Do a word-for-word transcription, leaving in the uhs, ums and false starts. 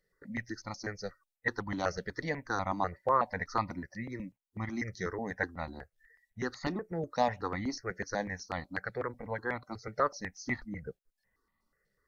битвы экстрасенсов. Это были Аза Петренко, Роман Фат, Александр Литвин, Мерлин Киро и так далее. И абсолютно у каждого есть свой официальный сайт, на котором предлагают консультации всех видов.